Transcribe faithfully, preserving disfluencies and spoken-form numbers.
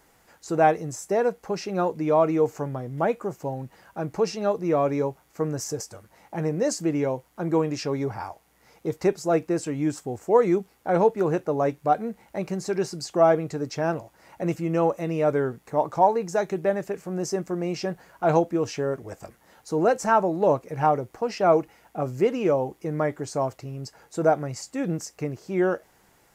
so that instead of pushing out the audio from my microphone, I'm pushing out the audio from the system. And in this video, I'm going to show you how. If tips like this are useful for you, I hope you'll hit the like button and consider subscribing to the channel. And if you know any other co- colleagues that could benefit from this information, I hope you'll share it with them. So let's have a look at how to push out a video in Microsoft Teams so that my students can hear